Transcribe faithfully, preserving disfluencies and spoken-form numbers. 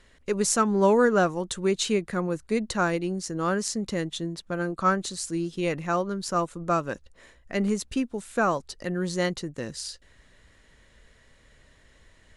It was some lower level to which he had come with good tidings and honest intentions, but unconsciously he had held himself above it, and his people felt and resented this.